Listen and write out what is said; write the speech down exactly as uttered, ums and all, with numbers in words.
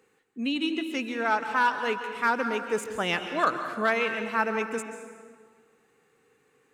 needing to figure out how, like, how to make this plant work, right? And how to make this